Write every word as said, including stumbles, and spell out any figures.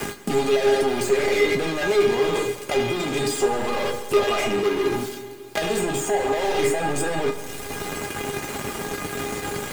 in Glasgow dan neighborhood pagdulgin sobra Lapahingolo. And this would follow if I was able